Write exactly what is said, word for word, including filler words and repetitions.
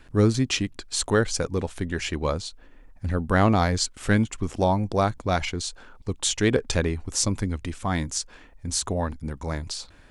Rosy-cheeked, square-set little figure she was, and her brown eyes, fringed with long black lashes, looked straight at Teddy with something of defiance and scorn in their glance.